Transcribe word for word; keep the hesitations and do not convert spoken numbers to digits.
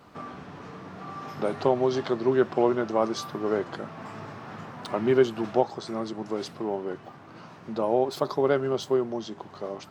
da je to muzika druge polovine dvadesetog veka, a mi već duboko se nalazimo u dvadeset prvom veku. Da ovo, svako vreme ima svoju muziku, kao što